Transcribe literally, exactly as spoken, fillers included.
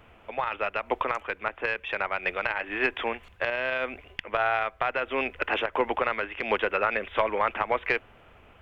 ما عرض ادب بکنم خدمت شنوندگان عزیزتون و بعد از اون تشکر بکنم از اینکه مجددا امسال با من تماس گرفت